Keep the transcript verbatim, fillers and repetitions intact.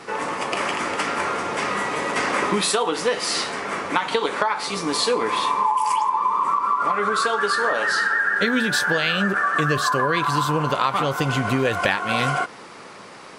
Whose cell was this? Not Killer Croc, he's in the sewers. I wonder whose cell this was. It was explained in the story, because this is one of the optional huh. things you do as Batman.